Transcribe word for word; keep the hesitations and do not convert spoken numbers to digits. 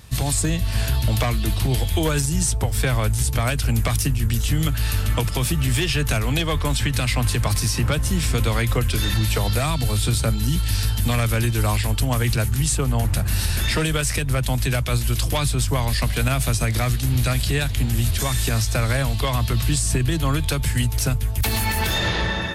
Pensez, on parle de cours Oasis pour faire disparaître une partie du bitume au profit du végétal. On évoque ensuite un chantier participatif de récolte de boutures d'arbres ce samedi dans la vallée de l'Argenton avec la Buissonnante. Cholet Basket va tenter la passe de trois ce soir en championnat face à Gravelines Dunkerque, une victoire qui installerait encore un peu plus C B dans le top huit.